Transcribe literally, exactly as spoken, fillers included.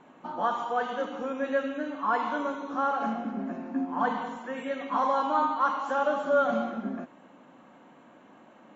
Баспайды көңілімнің айдының қары, айтыс деген аламан ат жарысы.